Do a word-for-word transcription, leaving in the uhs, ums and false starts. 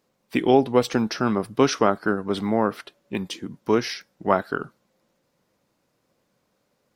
The Old Western term of "bushwhacker" was morphed into "bush whacker".